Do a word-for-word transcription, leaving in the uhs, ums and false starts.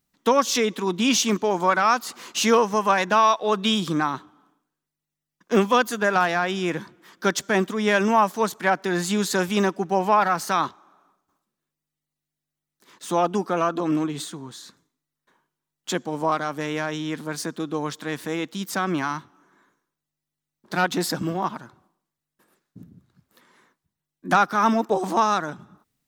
toți cei trudiți și împovărați și eu vă voi da odihna. Învăț de la Iair, căci pentru el nu a fost prea târziu să vină cu povara sa, să o aducă la Domnul Iisus. Ce povară avea Iair, versetul douăzeci și trei, fetița mea trage să moară. Dacă am o povară,